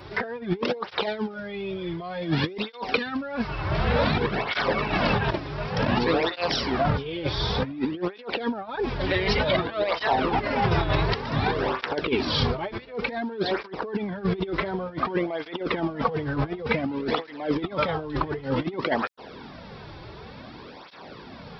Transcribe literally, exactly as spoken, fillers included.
Currently video cameraing my video camera. Yes. Your video camera on? Okay. My video camera is recording her video camera, recording my video camera, recording her video camera, recording my video camera, recording her video camera.